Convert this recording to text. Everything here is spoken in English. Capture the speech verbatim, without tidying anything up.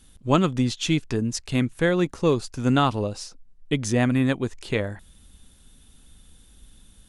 One of these chieftains came fairly close to the Nautilus, examining it with care.